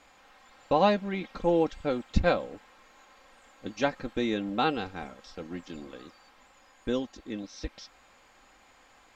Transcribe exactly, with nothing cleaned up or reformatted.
The Ivory Court Hotel, a Jacobean manor house originally, built in six